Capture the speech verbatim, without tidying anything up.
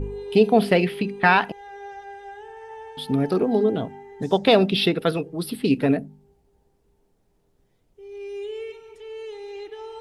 quem consegue ficar... Não é todo mundo, não. Não é qualquer um que chega, faz um curso e fica, né?